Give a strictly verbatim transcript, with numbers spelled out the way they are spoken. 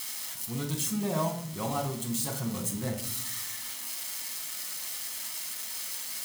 오늘도 춥네요. 영하로 좀 시작하는 것 같은데